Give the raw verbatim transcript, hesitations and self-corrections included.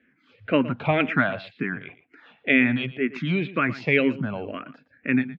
called the contrast theory. And it, it's used by salesmen a lot. And it,